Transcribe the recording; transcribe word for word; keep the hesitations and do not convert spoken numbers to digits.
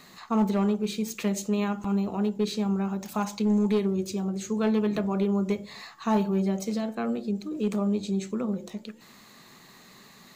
আমাদের অনেক বেশি স্ট্রেস নেওয়া, অনেক অনেক বেশি আমরা হয়তো ফাস্টিং মুডে রয়েছি, আমাদের সুগার লেভেলটা বডির মধ্যে হাই হয়ে যাচ্ছে, যার কারণে কিন্তু এই ধরনের জিনিসগুলো হয়ে থাকে।